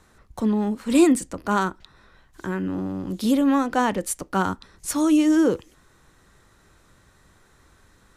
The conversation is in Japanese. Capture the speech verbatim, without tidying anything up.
このフレンズとかあのギルモアガールズとかそういう